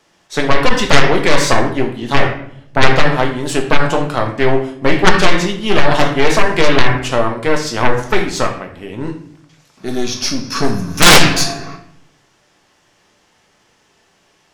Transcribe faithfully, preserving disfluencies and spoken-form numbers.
成為今次大會嘅首要議題。拜登喺演說當中強調，美國制止伊朗核野心嘅立場嘅時候非常明顯。It is to prevent